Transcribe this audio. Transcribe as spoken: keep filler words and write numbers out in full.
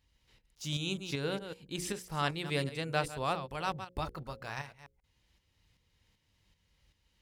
चीन च इस स्थानी व्यंजन दा सोआद बड़ा बक्ख-बक्खरा ऐ।